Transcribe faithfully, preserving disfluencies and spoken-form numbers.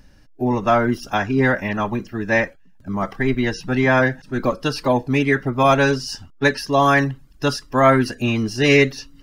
All of those are here, and I went through that in my previous video. We've got Disc Golf Media Providers, Flexline, Disc Bros N Z,